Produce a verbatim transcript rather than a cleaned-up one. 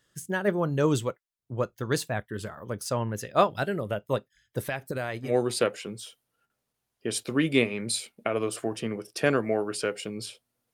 because not everyone knows what, what the risk factors are. Like someone might say, oh, I didn't know that. Like the fact that I... More know, receptions. He has three games out of those fourteen with ten or more receptions.